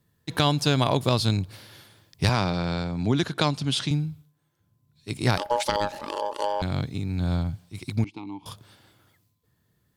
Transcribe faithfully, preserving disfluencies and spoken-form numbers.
kanten, maar ook wel zijn ja, uh, moeilijke kanten misschien. Ik, ja, uh, in, uh, ik, ik moest daar nog